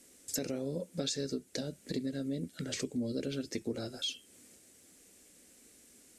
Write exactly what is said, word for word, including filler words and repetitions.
aquesta raó va ser adoptat primerament en les locomotores articulades.